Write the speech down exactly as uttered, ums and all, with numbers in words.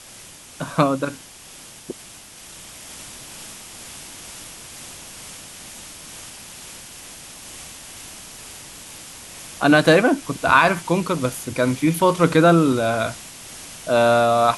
اه ده. انا تقريبا كنت عارف كونكر، بس كان في فتره كده ال- آه،